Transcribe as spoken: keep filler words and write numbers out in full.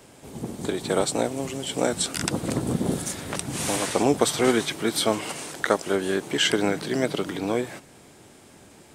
Третий раз, наверное, уже начинается. Вот, а мы построили теплицу Капля ви ай пи шириной три метра, длиной